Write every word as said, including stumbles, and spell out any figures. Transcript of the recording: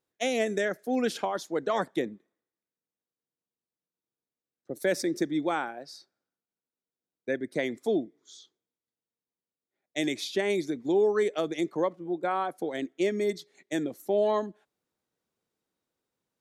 and their foolish hearts were darkened. Professing to be wise, they became fools and exchanged the glory of the incorruptible God for an image in the form